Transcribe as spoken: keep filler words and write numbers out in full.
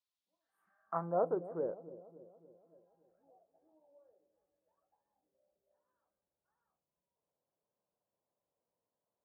Another trip.